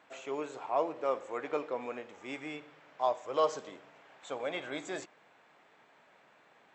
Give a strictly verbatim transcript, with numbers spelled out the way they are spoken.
shows how the vertical component V V of velocity. So when it reaches